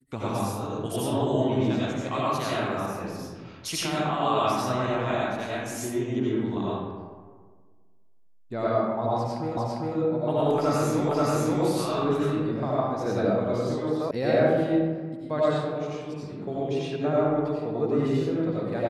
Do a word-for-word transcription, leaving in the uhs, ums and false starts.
Rahatsız. O zaman o olmayacak. Çünkü akciğer kanserisi. Çıkar ağlar sana yapar. Yani istediğin gibi kullan. Ya mantıklı, mantıklı ama parası, parası yoksa öyle değil. Ha, mesela parası yoksa eğer ki ilk başta konuştuğumuz gibi kol şişirme robotik kolla değiştiririm tabii. Yani